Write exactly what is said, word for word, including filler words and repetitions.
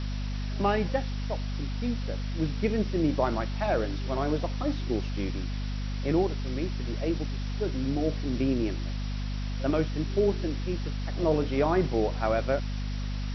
My desktop computer was given to me by my parents when I was a high school student in order for me to be able to study more conveniently. The most important piece of technology I bought, however,